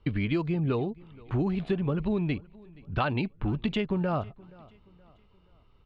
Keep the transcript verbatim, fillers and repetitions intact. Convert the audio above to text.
ఈ వీడియో గేమ్లో ఊహించని మలుపు ఉంది. దాన్ని పూర్తి చేయకుండా